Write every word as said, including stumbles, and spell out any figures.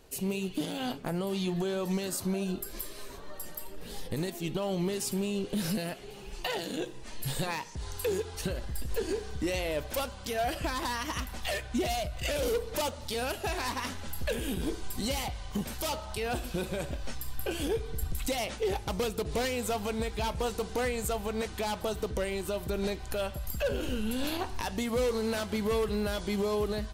me. I know you will miss me. And if you don't miss me, yeah, fuck you. Yeah, fuck you. Yeah, fuck you. Yeah, I bust the brains of a nigga, I bust the brains of a nigga, I bust the brains of the nigga. I be rolling, I be rolling, I be rolling.